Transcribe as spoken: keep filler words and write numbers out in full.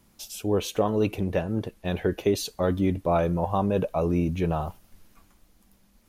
were strongly condemned and her case argued by Mohammad Ali Jinnah.